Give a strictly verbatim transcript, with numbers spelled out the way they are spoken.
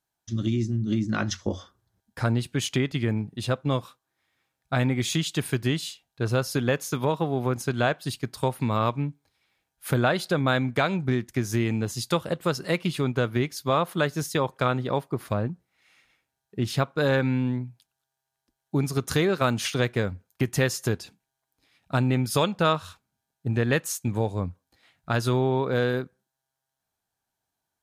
ein riesen, riesen Anspruch. Kann ich bestätigen. Ich habe noch eine Geschichte für dich. Das hast du letzte Woche, wo wir uns in Leipzig getroffen haben, vielleicht an meinem Gangbild gesehen, dass ich doch etwas eckig unterwegs war. Vielleicht ist dir auch gar nicht aufgefallen. Ich habe ähm, unsere Trailrun-Strecke getestet. An dem Sonntag in der letzten Woche. Also äh,